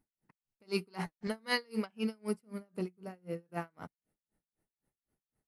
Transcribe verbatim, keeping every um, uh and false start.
películas. No me lo imagino mucho en una película de drama.